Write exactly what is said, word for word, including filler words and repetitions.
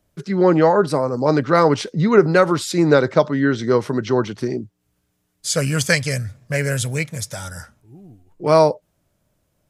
fifty-one yards on him on the ground, which you would have never seen that a couple years ago from a Georgia team. So you're thinking maybe there's a weakness down there. Well,